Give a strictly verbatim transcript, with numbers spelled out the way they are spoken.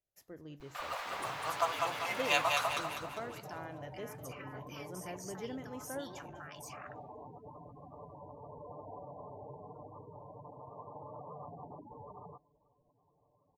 expertly dissociate. This is the first time that this coping mechanism has legitimately served you.